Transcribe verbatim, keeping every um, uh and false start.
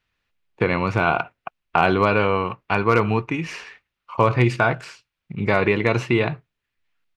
Tenemos a Álvaro, Álvaro Mutis, Jorge Isaacs, Gabriel García,